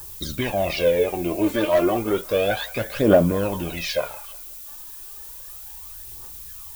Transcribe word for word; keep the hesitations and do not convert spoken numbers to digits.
Bérengère ne reverra l'Angleterre qu'après la mort de Richard.